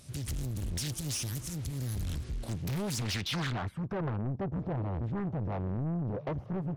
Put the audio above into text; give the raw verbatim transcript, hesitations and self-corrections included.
Diferențiați în cu douăzeci și cinci la sută mai multă putere. Jantele de aluminiu de optsprezece